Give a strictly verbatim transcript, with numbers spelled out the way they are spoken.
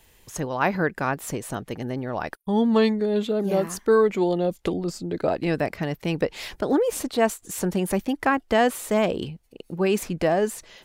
say, well, I heard God say something. And then you're like, oh my gosh, I'm yeah. not spiritual enough to listen to God, you know, that kind of thing. But but let me suggest some things I think God does say, ways he does